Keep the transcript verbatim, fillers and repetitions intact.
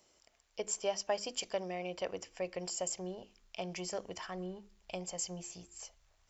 It's their spicy chicken marinated with fragrant sesame and drizzled with honey and sesame seeds